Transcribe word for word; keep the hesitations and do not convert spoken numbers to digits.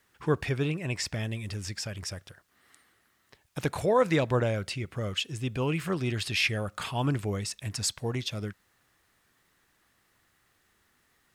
who are pivoting and expanding into this exciting sector. At the core of the Alberta IoT approach is the ability for leaders to share a common voice and to support each other.